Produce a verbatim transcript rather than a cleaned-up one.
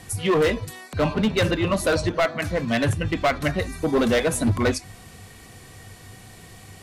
CEO है, company के अंदर यू नो सेल्स डिपार्टमेंट है, मैनेजमेंट डिपार्टमेंट है, इसको बोला जाएगा सेंट्रलाइज्ड